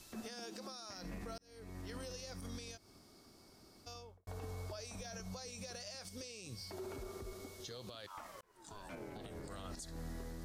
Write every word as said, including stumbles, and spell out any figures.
Yeah, come on, brother. You're really effing me up. Oh, why you gotta, why you gotta F me? Joe Biden. I need bronze.